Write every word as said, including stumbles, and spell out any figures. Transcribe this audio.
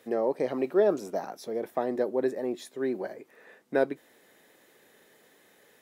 No, okay, how many grams is that? So I got to find out what does N H three weigh. Now,